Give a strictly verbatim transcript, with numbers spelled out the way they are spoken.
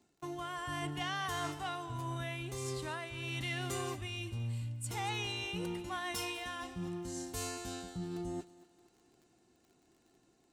What I've always tried to be, take my